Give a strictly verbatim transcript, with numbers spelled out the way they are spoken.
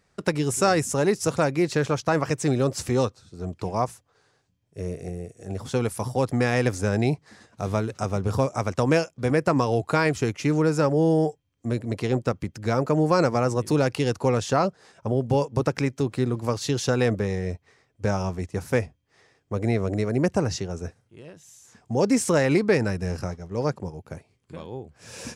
את הגרסה הישראלית, צריך להגיד שיש לה שתיים וחצי מיליון צפיות, שזה מטורף. אני חושב לפחות מאה אלף זה אני, אבל, אבל, בכל, אבל אתה אומר, באמת המרוקאים שהקשיבו לזה, אמרו, מכירים את הפתגם כמובן, אבל אז רצו להכיר את כל השאר, אמרו, בוא, בוא תקליטו כאילו כבר שיר שלם ב, בערבית, יפה. מגניב, מגניב, אני מת על השיר הזה. Yes. מאוד ישראלי בעיניי דרך אגב, לא רק מרוקאי. ברור.